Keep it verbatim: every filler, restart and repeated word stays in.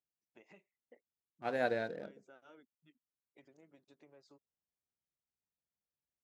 पे। अरे, अरे, अरे, भाई अरे! साहब इतनी इतनी बेइज्जती महसूस